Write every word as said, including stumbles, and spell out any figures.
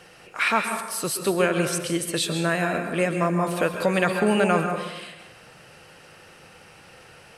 haft så stora livskriser som när jag blev mamma, för att kombinationen av